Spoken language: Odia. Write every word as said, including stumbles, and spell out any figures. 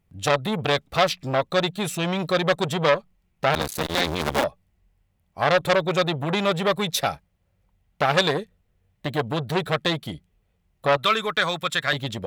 ଯଦି ବ୍ରେକ୍‌ଫାଷ୍ଟ ନକରିକି ସୁଇମିଂ କରିବାକୁ ଯିବ, ତା'ହେଲେ ସେଇଆ ହିଁ ହବ । ଆର ଥରକୁ ଯଦି ବୁଡ଼ି ନ ଯିବାକୁ ଇଚ୍ଛା, ତା'ହେଲେ ଟିକେ ବୁଦ୍ଧି ଖଟେଇକି କଦଳୀ ଗୋଟେ ହଉ ପଛେ ଖାଇକି ଯିବ ।